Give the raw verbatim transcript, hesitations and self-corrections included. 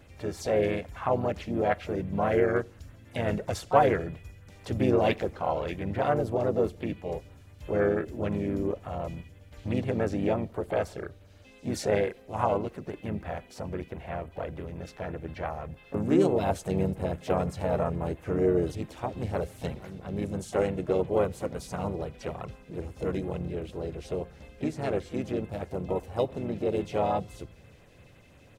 to say how much you actually admire and aspired to be like a colleague. And John is one of those people where when you um, meet him as a young professor, you say, wow, look at the impact somebody can have by doing this kind of a job. The real lasting impact John's had on my career is he taught me how to think. I'm even starting to go, boy, I'm starting to sound like John, you know, thirty-one years later. So he's had a huge impact on both helping me get a job,